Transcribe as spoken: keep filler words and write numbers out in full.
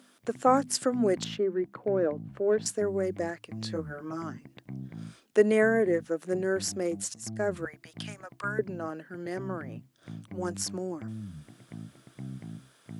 The thoughts from which she recoiled forced their way back into her mind. The narrative of the nursemaid's discovery became a burden on her memory once more.